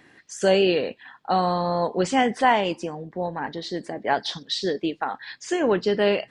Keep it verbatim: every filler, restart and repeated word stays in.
所以呃，我现在在吉隆坡嘛，就是在比较城市的地方，所以我觉得